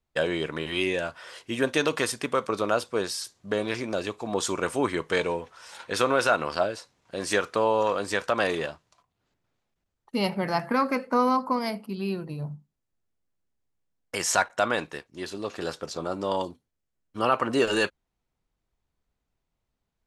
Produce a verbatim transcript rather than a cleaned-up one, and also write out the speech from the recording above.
a vivir mi vida. Y yo entiendo que ese tipo de personas pues ven el gimnasio como su refugio, pero eso no es sano, ¿sabes? En cierto, en cierta medida. Sí, es verdad. Creo que todo con equilibrio. Exactamente. Y eso es lo que las personas no, no han aprendido. De